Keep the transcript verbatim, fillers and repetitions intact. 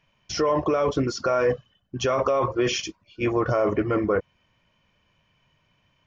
Storm clouds in the sky, Jakov wished he would have remembered.